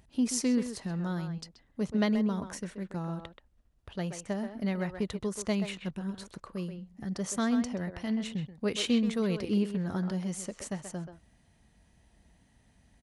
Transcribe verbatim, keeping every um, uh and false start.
He soothed her mind with many marks of regard, placed her in a reputable station about the Queen, and assigned her a pension which she enjoyed even under his successor.